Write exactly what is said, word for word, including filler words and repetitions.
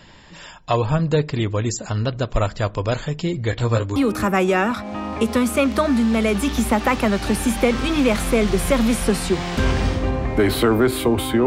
او هم د کلیوالي صنعت د پراختیا په برخه کې ګټور بولي. Aux travailleurs est un symptôme d'une maladie qui s'attaque à notre système universel de services sociaux. Des services sociaux